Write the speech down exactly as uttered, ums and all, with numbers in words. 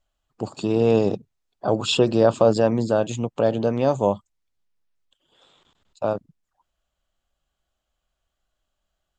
porque eu cheguei a fazer amizades no prédio da minha avó, sabe?